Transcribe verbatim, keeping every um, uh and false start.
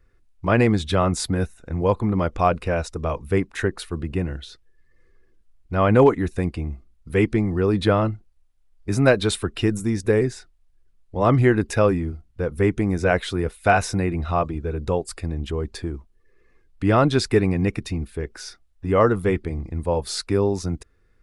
My name is John Smith, and welcome to my podcast about vape tricks for beginners. Now, I know what you're thinking. Vaping, really, John? Isn't that just for kids these days? Well, I'm here to tell you that vaping is actually a fascinating hobby that adults can enjoy too. Beyond just getting a nicotine fix, the art of vaping involves skills and